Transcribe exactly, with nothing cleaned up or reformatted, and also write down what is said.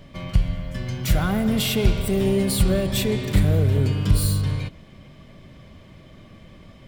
Trying to shake this wretched curse.